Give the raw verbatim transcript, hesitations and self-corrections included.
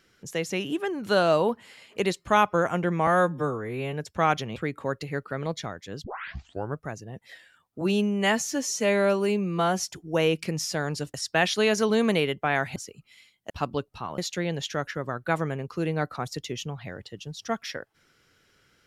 They say even though it is proper under Marbury and its progeny pre-court to hear criminal charges, former president, we necessarily must weigh concerns of, especially as illuminated by our history, public policy, history, and the structure of our government, including our constitutional heritage and structure.